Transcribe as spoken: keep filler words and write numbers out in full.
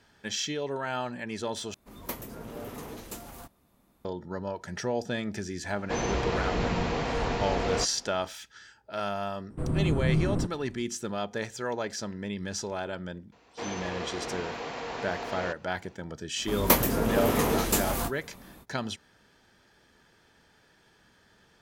a shield around, and he's also remote control thing because he's having it whip around and all this stuff. Um, anyway, he ultimately beats them up. They throw like some mini missile at him, and he manages to backfire it back at them with his shield. They all get knocked out. Rick comes